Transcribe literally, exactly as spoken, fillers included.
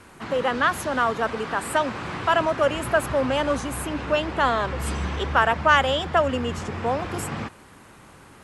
Carteira Nacional de Habilitação para motoristas com menos de cinquenta anos. E para quarenta, o limite de pontos